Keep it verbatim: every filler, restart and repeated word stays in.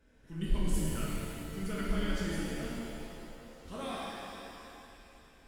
군립하고 있습니다. 군사를 파괴할 수 있습니다. 가라!